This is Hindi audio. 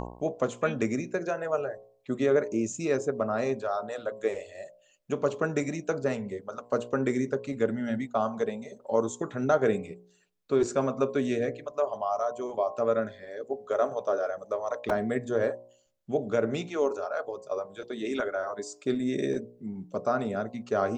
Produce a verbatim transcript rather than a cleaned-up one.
वो पचपन डिग्री तक जाने वाला है, क्योंकि अगर एसी ऐसे बनाए जाने लग गए हैं जो पचपन डिग्री तक जाएंगे, मतलब पचपन डिग्री तक की गर्मी में भी काम करेंगे और उसको ठंडा करेंगे, तो इसका मतलब तो ये है कि मतलब हमारा जो वातावरण है वो गर्म होता जा रहा है, मतलब हमारा क्लाइमेट जो है वो गर्मी की ओर जा रहा है बहुत ज्यादा। मुझे तो यही लग रहा है, और इसके लिए पता नहीं यार कि क्या ही